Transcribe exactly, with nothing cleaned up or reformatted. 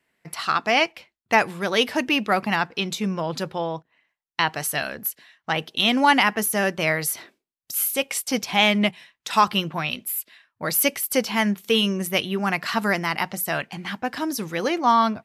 topic that really could be broken up into multiple episodes. Like in one episode, there's six to ten talking points or six to ten things that you want to cover in that episode. And that becomes really long,